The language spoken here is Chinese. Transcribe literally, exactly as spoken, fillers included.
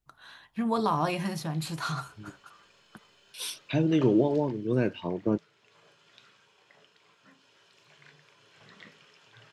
其实我姥姥也很喜欢吃糖。还有那种旺旺的牛奶糖，不知道